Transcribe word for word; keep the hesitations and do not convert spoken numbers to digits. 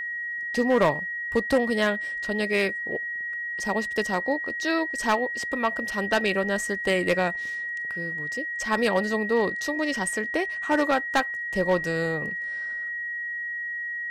드물어. 보통 그냥 저녁에 자고 싶을 때 자고 쭉 자고 싶은 만큼 잔 다음에 일어났을 때 내가 그 뭐지? 잠이 어느 정도 충분히 잤을 때 하루가 딱 되거든.